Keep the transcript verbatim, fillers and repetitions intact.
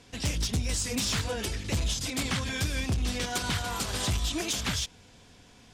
Geç niye seni şımarık değişti mi bu dünya? Çekmiş